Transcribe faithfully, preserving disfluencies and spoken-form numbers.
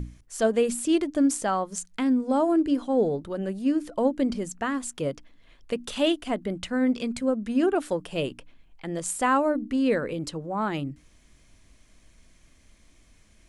So they seated themselves, and lo and behold, when the youth opened his basket, the cake had been turned into a beautiful cake, and the sour beer into wine.